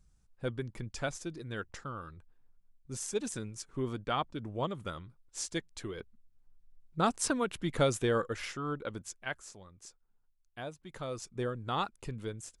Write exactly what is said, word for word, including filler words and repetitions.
have been contested in their turn, the citizens who have adopted one of them stick to it, not so much because they are assured of its excellence, as because they are not convinced